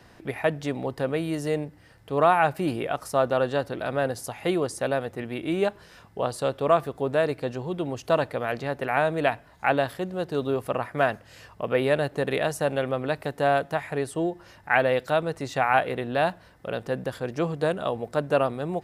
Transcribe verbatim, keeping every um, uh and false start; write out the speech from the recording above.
بحج متميز تراعى فيه أقصى درجات الأمان الصحي والسلامة البيئية، وسترافق ذلك جهود مشتركة مع الجهات العاملة على خدمة ضيوف الرحمن. وبيّنت الرئاسة أن المملكة تحرص على إقامة شعائر الله ولم تدخر جهدا أو مقدرا من